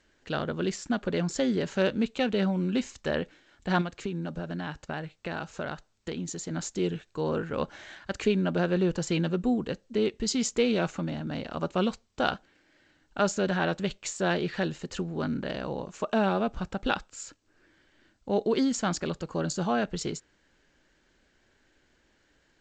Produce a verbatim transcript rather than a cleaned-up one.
glad av att lyssna på det hon säger. För mycket av det hon lyfter, det här med att kvinnor behöver nätverka för att inse sina styrkor och att kvinnor behöver luta sig in över bordet. Det är precis det jag får med mig av att vara Lotta. Alltså det här att växa i självförtroende och få öva på att ta plats. Och, och i Svenska Lottakåren så har jag precis